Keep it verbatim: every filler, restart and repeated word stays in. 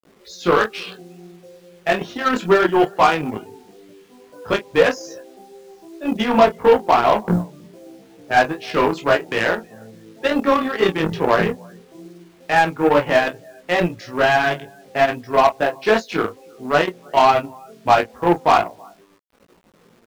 search, and here's where you'll find me. Click this and view my profile as it shows right there. Then go to your inventory and go ahead and drag and drop that gesture right on my profile.